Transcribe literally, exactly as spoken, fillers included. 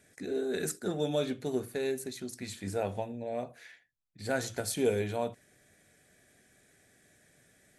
que, est-ce que vraiment je peux refaire ces choses que je faisais avant là? Genre, je t'assure, genre,